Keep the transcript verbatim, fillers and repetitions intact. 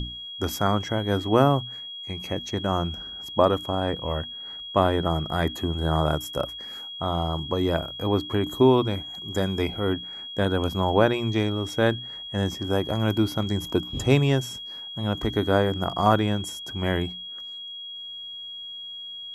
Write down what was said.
the soundtrack as well. You can catch it on Spotify or buy it on iTunes and all that stuff. Um, but yeah, it was pretty cool. They, then they heard that there was no wedding, J-Lo said. And then she's like, I'm going to do something spontaneous. I'm going to pick a guy in the audience to marry.